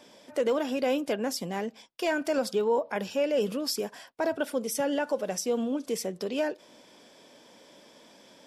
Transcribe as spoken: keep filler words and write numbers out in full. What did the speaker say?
de una gira internacional que antes los llevó a Argelia y Rusia para profundizar la cooperación multisectorial.